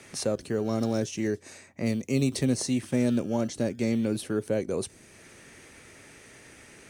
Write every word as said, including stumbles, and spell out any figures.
South Carolina last year, and any Tennessee fan that watched that game knows for a fact that was